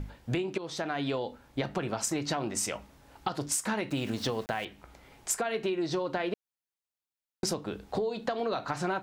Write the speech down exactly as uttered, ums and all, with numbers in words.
勉強した内容やっぱり忘れちゃうんですよ。あと疲れている状態疲れている状態で不足、こういったものが重なって